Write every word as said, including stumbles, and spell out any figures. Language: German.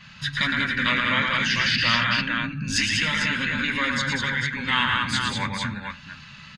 kann die drei baltischen Staaten sicher ihren jeweils korrekten Namen zuordnen.